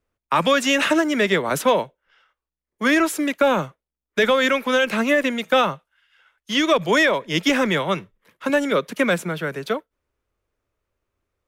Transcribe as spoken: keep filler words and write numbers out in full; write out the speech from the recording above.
아버지인 하나님에게 와서 왜 이렇습니까? 내가 왜 이런 고난을 당해야 됩니까? 이유가 뭐예요? 얘기하면 하나님이 어떻게 말씀하셔야 되죠?